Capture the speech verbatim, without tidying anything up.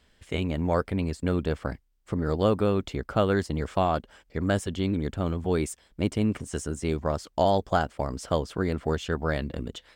thing, and marketing is no different. From your logo to your colors and your font, your messaging and your tone of voice, maintaining consistency across all platforms helps reinforce your brand image.